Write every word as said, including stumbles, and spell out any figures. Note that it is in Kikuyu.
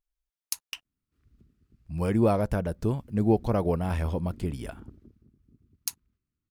Mweri wa gatandatũ nĩguo ũkoragwo na heho makĩria.